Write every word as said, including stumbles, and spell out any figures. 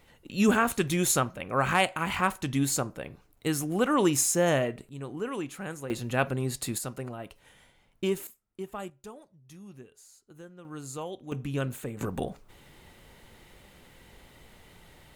you have to do something, or I, I have to do something, is literally said, you know, literally translates in Japanese to something like, if if I don't do this, then the result would be unfavorable.